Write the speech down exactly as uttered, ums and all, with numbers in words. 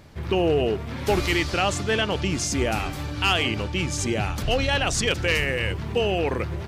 Porque detrás de la noticia hay noticia. Hoy a las siete por